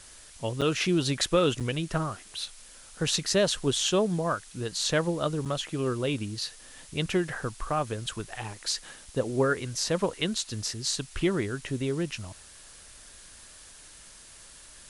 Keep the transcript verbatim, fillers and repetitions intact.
Although she was exposed many times, her success was so marked that several other muscular ladies entered her province with acts that were in several instances superior to the original.